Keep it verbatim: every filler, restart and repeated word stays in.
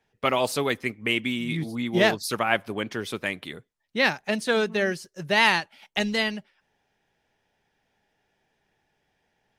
but also I think maybe you, we will yeah. survive the winter. So thank you. Yeah. And so there's that. And then